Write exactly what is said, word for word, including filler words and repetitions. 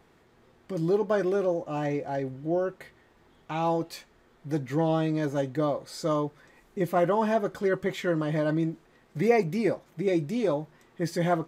But little by little, I, I work out the drawing as I go. So if I don't have a clear picture in my head, I mean, the ideal, the ideal is to have a